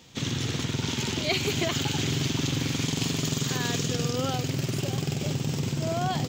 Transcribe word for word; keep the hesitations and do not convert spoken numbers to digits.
Aduh, bisa.